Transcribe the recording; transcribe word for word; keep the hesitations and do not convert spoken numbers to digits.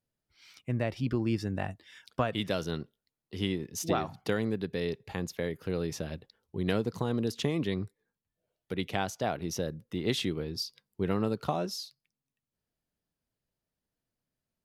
and that he believes in that. But he doesn't. He, Steve, well, during the debate, Pence very clearly said, we know the climate is changing, but he cast out. He said, the issue is we don't know the cause.